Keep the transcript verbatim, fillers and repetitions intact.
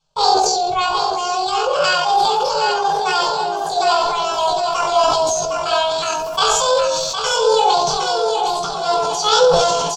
Thank you, Brother William. Uh, this is Canon's Night in the studio for another W W H America session, and you're with Canon, you're with Canon the Trend.